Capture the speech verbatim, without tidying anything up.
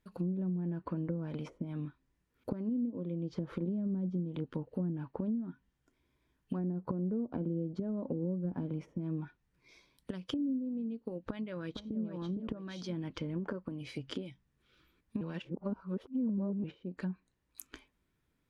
kumla mwana kondoo alisema, "Kwa nini ulinichafulia maji nilipokuwa na kunywa?" Mwana kondoo aliyejawa uoga alisema, "Lakini mimi niko upande wa chini wa mto, maji yanateremka kunifikia." Ni washukua husni umwa kushika.